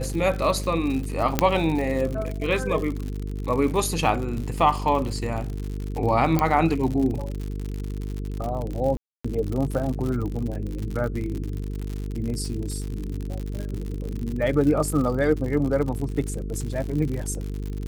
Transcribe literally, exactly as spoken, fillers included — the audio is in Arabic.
سمعت اصلا في اخبار ان بريز ما بي- ما بيبصش على الدفاع خالص يعني. هو اهم حاجه عنده الهجوم. اه وهو جايب لهم فعلا كل الهجوم، يعني امبابي، فينيسيوس، اللعيبه دي اصلا لو لعبت من غير مدرب المفروض تكسب، بس مش عارف ايه اللي بيحصل.